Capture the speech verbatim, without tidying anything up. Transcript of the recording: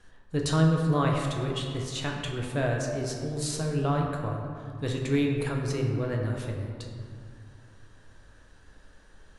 The time of life to which this chapter refers is all so like one that a dream comes in well enough in it.